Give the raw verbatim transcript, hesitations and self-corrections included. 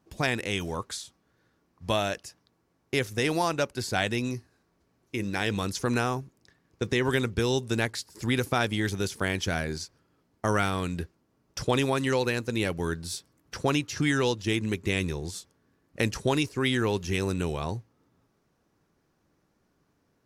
plan A works. But if they wound up deciding in nine months from now that they were going to build the next three to five years of this franchise around twenty-one-year-old Anthony Edwards, twenty-two-year-old Jaden McDaniels, and twenty-three-year-old Jalen Noel,